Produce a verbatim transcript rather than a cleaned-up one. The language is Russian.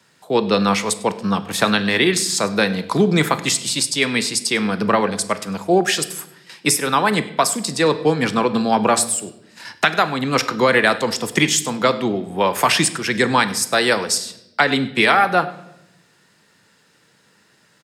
хода нашего спорта на профессиональный рельс, создание клубной фактически системы, системы добровольных спортивных обществ и соревнований, по сути дела, по международному образцу. Тогда мы немножко говорили о том, что в тысяча девятьсот тридцать шестом году в фашистской уже Германии состоялась Олимпиада.